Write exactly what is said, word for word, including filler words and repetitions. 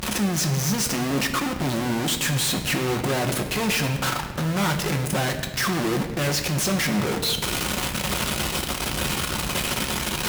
is existing which could be used to secure gratification are not in fact treated as consumption goods.